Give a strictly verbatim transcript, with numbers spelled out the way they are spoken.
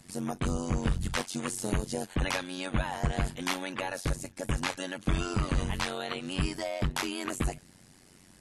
In my cool, you bet you a soldier, and I got me a rider, and you ain't gotta stress it, cause there's nothing to prove. I know it ain't easy, being a sec